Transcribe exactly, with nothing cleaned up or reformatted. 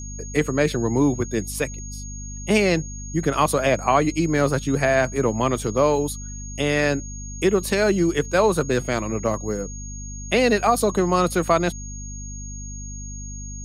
information removed within seconds. And you can also add all your emails that you have. It'll monitor those, and it'll tell you if those have been found on the dark web. And it also can monitor financial